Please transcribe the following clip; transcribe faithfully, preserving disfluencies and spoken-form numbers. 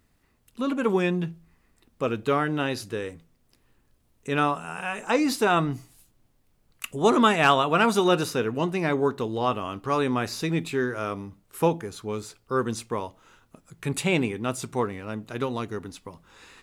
A little bit of wind, but a darn nice day. You know, I, I used to, um, one of my allies, when I was a legislator, one thing I worked a lot on, probably my signature um, focus was urban sprawl, containing it, not supporting it. I, I don't like urban sprawl.